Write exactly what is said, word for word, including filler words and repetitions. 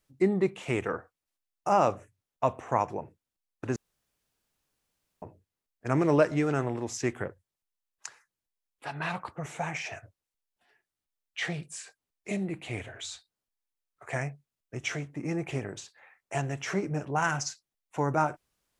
indicator of a problem. And I'm going to let you in on a little secret. The medical profession treats indicators, okay? They treat the indicators, and the treatment lasts for about